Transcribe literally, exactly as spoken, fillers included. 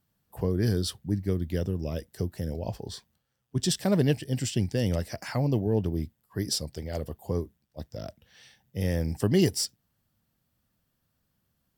quote is, we'd go together like cocaine and waffles, which is kind of an inter- interesting thing. Like, how in the world do we create something out of a quote like that? And for me, it's